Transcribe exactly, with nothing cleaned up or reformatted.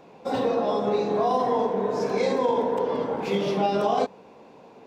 به آمریکا و روسیه و کشورهای